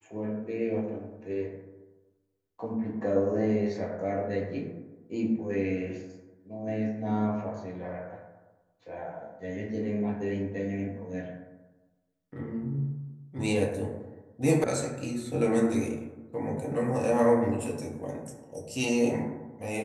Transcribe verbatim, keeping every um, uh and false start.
fuerte, bastante complicado de sacar de allí y pues no es nada fácil, la verdad. O sea, ya ellos tienen más de veinte años en poder. Mm, Mira tú, bien pasa aquí, solamente que como que no hemos dejado mucho, te cuento. Aquí